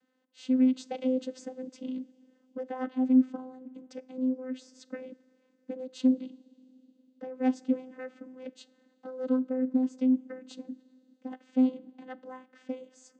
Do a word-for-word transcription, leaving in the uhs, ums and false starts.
She reached the age of seventeen without having fallen into any worse scrape than a chimney, by rescuing her from which a little bird-nesting urchin got fame and a black face.